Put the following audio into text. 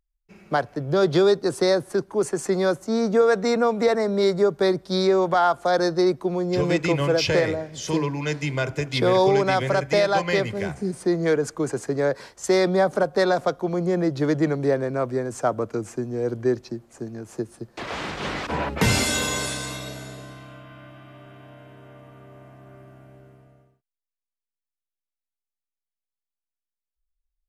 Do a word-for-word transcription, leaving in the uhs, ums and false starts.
Marta, no, giovedì, se, scusa signor, sì, giovedì non viene meglio perché io vado a fare delle comunioni giovedì con non c'è, solo sì. lunedì, martedì, mercoledì, una venerdì e domenica. Che, sì, signore, scusa signore, se mia fratella fa comunione giovedì non viene, no, viene sabato, signore, dirci, signor, sì, sì.